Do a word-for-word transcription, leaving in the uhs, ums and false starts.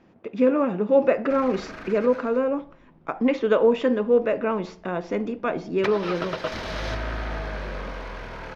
yellow lah. The whole background is yellow color lor. Uh, next to the ocean, the whole background is uh, sandy part is yellow, yellow.